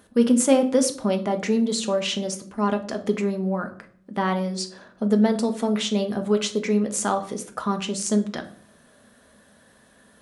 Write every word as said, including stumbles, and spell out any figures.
We can say at this point that dream distortion is the product of the dream work, that is, of the mental functioning of which the dream itself is the conscious symptom.